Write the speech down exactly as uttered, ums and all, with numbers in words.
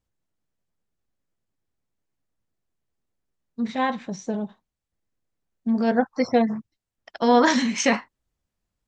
مش عارفة الصراحة. مجربتش أنا. والله مش عارفة.